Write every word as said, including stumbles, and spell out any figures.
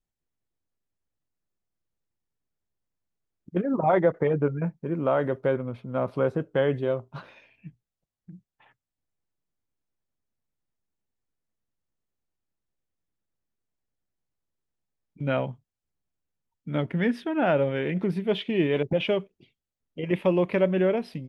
Ele larga a pedra, né? Ele larga a pedra no, na floresta e perde ela. Não, não, que mencionaram. Inclusive, acho que ele até achou, ele falou que era melhor assim.